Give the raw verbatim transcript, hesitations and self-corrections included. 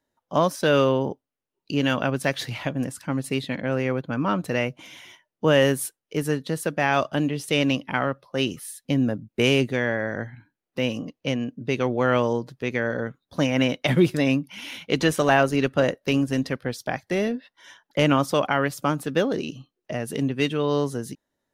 also, you know, I was actually having this conversation earlier with my mom today, was, is it just about understanding our place in the bigger thing, in bigger world, bigger planet, everything? It just allows you to put things into perspective, and also our responsibility as individuals, as